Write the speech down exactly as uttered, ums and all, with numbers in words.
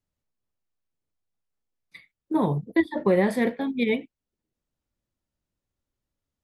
No, lo que se puede hacer también